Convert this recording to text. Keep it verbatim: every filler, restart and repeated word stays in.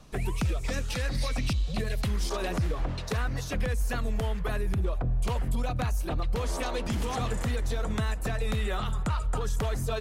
کف کف بازی گرفت دور شد از ایران جمع میشه قسمون من بده دیدار توپ تو را بسلم من پشتم دیوار بیا چرا معطلی دیگه پشت وایسا